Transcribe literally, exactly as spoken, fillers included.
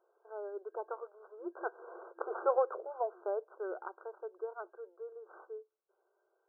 euh, de quatorze dix-huit qui se retrouvent en fait, euh, après cette guerre un peu délaissée